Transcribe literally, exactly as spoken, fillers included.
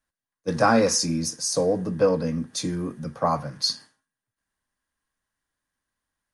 The diocese sold the building to the province.